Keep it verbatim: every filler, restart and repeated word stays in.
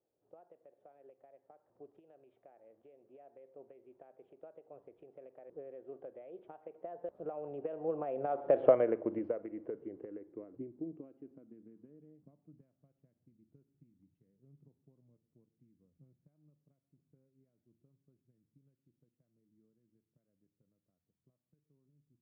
Toate persoanele care fac puțină mișcare, gen diabet, obezitate și toate consecințele care rezultă de aici, afectează la un nivel mult mai înalt persoanele cu dizabilități intelectuale. Din punctul acesta de vedere, faptul de a face activități fizice într-o formă sportivă înseamnă practic să îi ajutăm să-și mențină și să-și amelioreze starea de sănătate. La Special Olympics